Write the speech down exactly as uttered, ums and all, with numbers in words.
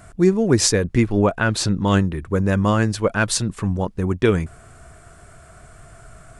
We have always said people were absent-minded when their minds were absent from what they were doing.